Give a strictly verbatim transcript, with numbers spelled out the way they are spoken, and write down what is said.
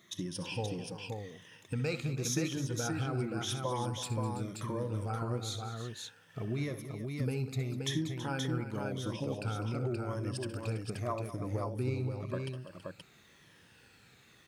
as a whole. As a whole. In making decisions about how we respond to the coronavirus, uh, we have uh, we have maintained two primary goals the whole time. Number one is to protect the health and the well-being of our